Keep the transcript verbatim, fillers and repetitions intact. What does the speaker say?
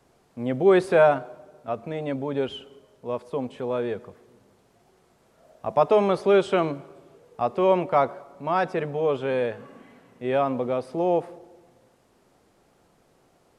Не бойся, отныне будешь ловцом человеков. А потом мы слышим о том, как Матерь Божия, Иоанн Богослов